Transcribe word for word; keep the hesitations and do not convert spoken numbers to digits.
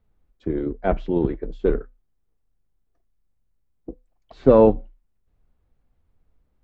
to absolutely consider. So